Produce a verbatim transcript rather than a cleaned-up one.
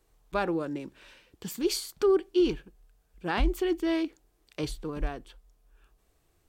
varonim. Tas viss tur ir. Rainis redzēja, es to redzu.